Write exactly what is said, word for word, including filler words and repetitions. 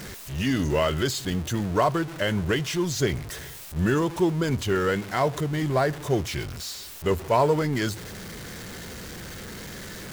You are listening to Robert and Rachel Zink, Miracle Mentor and Alchemy Life Coaches. The following is